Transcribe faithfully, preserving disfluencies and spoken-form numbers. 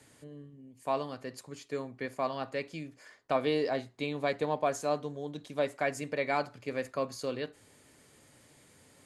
Hum, falam até, desculpa te interromper, falam até que talvez a tem vai ter uma parcela do mundo que vai ficar desempregado, porque vai ficar obsoleto.